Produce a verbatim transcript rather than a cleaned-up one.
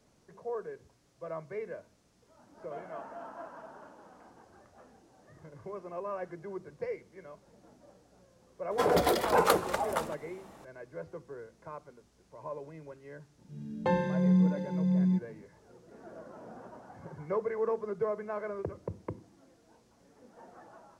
recorded, but on beta. So, you know, there wasn't a lot I could do with the tape, you know. But I went to I was like eight, and I dressed up for a cop in the, for Halloween one year. My neighborhood, I got no candy that year. Nobody would open the door. I'd be knocking on the door.